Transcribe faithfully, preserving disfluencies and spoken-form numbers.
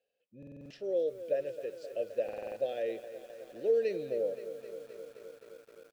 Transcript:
natural benefits of that by learning more,